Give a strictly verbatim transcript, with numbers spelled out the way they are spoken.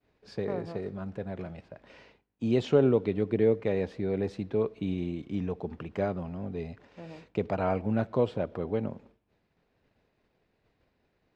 se, uh-huh. se mantener la mesa. Y eso es lo que yo creo que haya sido el éxito y, y lo complicado, ¿no? De, uh-huh. que para algunas cosas, pues bueno,